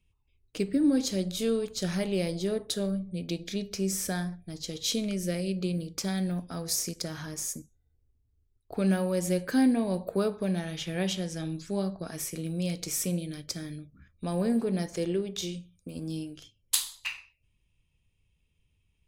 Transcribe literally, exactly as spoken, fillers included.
Kipimo cha juu cha hali ya joto ni digrii tisa na cha chini zaidi ni tano au sita hasi. Kuna uwezekano wa kuwepo na rasharasha za mvua kwa asilimia tisini na tano. Mawingu na theluji ni nyingi.